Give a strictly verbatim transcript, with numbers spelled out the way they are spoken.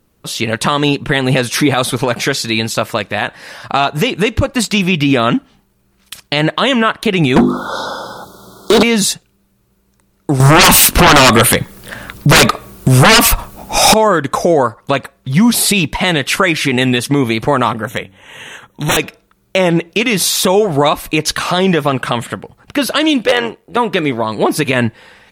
You know, Tommy apparently has a treehouse with electricity and stuff like that. Uh, they, they put this D V D on, and I am not kidding you. It is rough pornography. Like, rough, hardcore, like, you see penetration in this movie, pornography. Like, and it is so rough, it's kind of uncomfortable. Because, I mean, Ben, don't get me wrong, once again,